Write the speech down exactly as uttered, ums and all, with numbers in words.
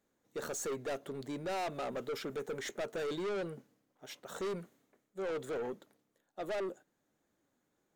יחסי דת ומדינה, מעמדו של בית המשפט העליון, השטחים ועוד ועוד. אבל